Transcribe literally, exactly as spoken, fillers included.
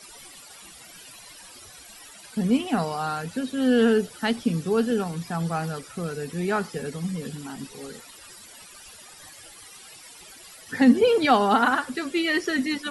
肯定有啊，就是还挺多这种相关的课的，就是要写的东西也是蛮多的。肯定有啊，就毕业设计师